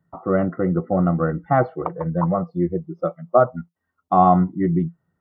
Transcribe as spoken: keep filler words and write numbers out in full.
after entering the phone number and password. And then once you hit the submit button, um, you'd be